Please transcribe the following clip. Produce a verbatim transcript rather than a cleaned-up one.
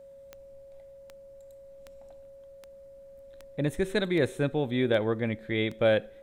And it's just going to be a simple view that we're going to create, but